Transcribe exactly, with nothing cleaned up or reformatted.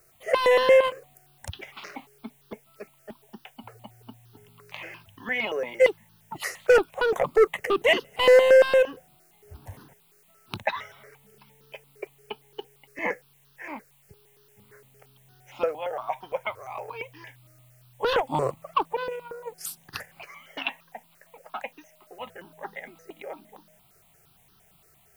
Really? So where are, where are we? Why is Gordon Ramsay on your